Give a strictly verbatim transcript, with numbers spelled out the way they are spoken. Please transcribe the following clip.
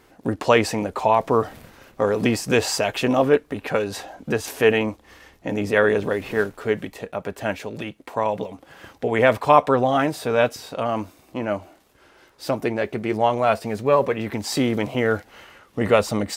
replacing the copper, or at least this section of it, because this fitting and these areas right here could be t a potential leak problem. But we have copper lines, so that's um, you know, something that could be long lasting as well. But you can see even here we got some